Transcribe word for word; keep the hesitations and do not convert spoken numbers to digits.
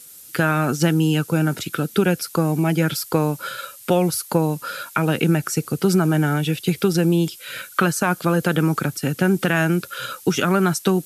zemí, jako je například Turecko, Maďarsko, Polsko, ale i Mexiko. To znamená, že v těchto zemích klesá kvalita demokracie. Ten trend už ale nastoupil